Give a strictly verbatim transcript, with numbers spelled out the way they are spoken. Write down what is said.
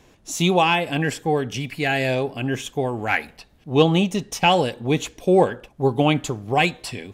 cy underscore GPIO underscore write. We'll need to tell it which port we're going to write to.